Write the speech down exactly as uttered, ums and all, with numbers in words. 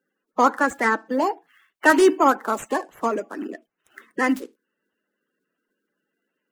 Podcast ஆப்ல கதை பாட்காஸ்ட follow பண்ணுங்க. நன்றி.